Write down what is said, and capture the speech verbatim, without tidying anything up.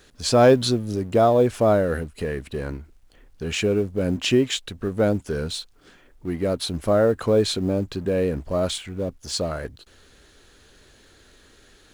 The sides of the galley fire have caved in. There should have been cheeks to prevent this. We got some fire clay cement today and plastered up the sides.